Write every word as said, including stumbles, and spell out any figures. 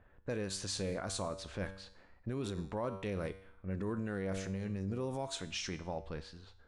That is to say, I saw its effects, and it was in broad daylight on an ordinary afternoon in the middle of Oxford Street of all places.